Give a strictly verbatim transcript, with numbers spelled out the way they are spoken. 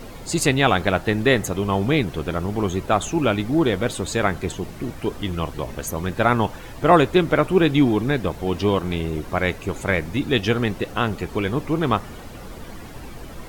Si segnala anche la tendenza ad un aumento della nuvolosità sulla Liguria e verso sera anche su tutto il nord-ovest. Aumenteranno però le temperature diurne dopo giorni parecchio freddi, leggermente anche quelle notturne, ma